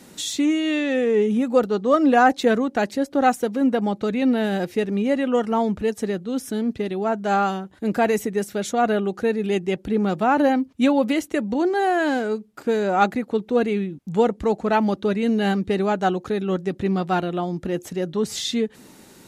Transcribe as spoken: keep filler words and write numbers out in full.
Și Igor Dodon le-a cerut acestora să vândă motorină fermierilor la un preț redus în perioada în care se desfășoară lucrările de primăvară. E o veste bună că agricultorii vor procura motorină în perioada lucrărilor de primăvară la un preț redus și